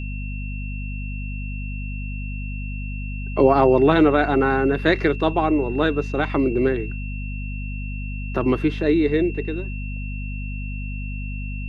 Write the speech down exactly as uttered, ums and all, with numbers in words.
والله انا را... انا انا فاكر طبعا والله، بس رايحه من دماغي. طب ما فيش اي هنت كده؟